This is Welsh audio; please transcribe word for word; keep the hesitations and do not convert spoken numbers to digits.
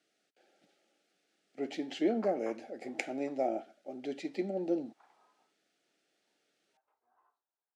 Rwyt ti'n trio'n galed ac yn canu'n dda, ond dwyt ti dim ond yn